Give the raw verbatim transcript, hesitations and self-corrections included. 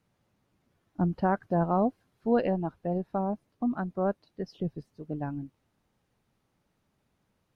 Am Tag darauf fuhr er nach Belfast, um an Bord des Schiffes zu gelangen.